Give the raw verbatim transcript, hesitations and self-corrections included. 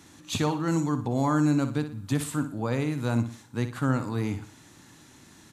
children were born in a bit different way than they currently